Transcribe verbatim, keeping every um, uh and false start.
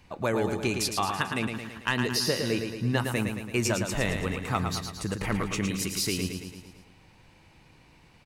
where all the gigs are happening, and certainly nothing is unturned when it comes to the Pembrokeshire music scene.